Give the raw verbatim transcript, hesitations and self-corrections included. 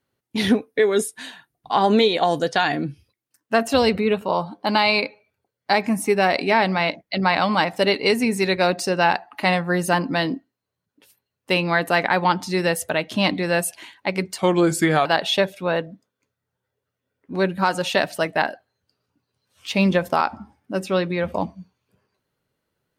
it was all me all the time. That's really beautiful. And I, I can see that, yeah, in my, in my own life, that it is easy to go to that kind of resentment thing where it's like, I want to do this, but I can't do this. I could totally see how that shift would, would cause a shift, like that change of thought. That's really beautiful.